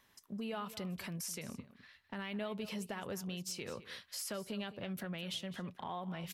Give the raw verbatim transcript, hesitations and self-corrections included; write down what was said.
we often consume. And I know because that was me too, soaking up information from all my